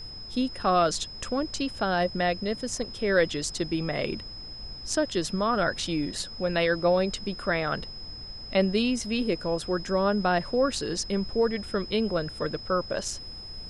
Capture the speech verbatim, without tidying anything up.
He caused twenty-five magnificent carriages to be made, such as monarchs use when they are going to be crowned, and these vehicles were drawn by horses imported from England for the purpose.